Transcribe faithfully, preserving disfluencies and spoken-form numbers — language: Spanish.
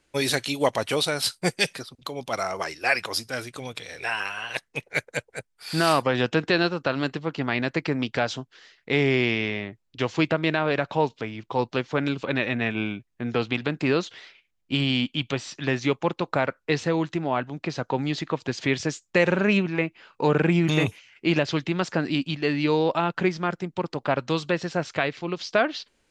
Como dice aquí, guapachosas, que son como para bailar y cositas así como que, nah. No, pues yo te entiendo totalmente porque imagínate que en mi caso, eh, yo fui también a ver a Coldplay. y Coldplay fue en el, en el, en el en dos mil veintidós y, y pues les dio por tocar ese último álbum que sacó Music of the Spheres. Es terrible, Mm, horrible. Y las últimas can- y, y le dio a Chris Martin por tocar dos veces a Sky Full of Stars.